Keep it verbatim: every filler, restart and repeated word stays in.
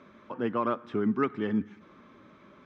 what they got up to in Brooklyn.